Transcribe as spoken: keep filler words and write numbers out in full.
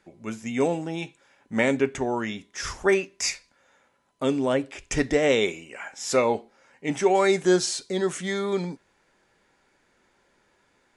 was the only mandatory trait, unlike today. So enjoy this interview.